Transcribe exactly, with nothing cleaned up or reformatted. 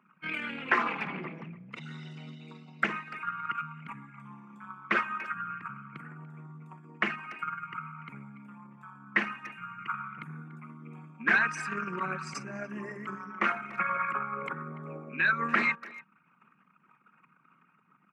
Nights in white satin, never read.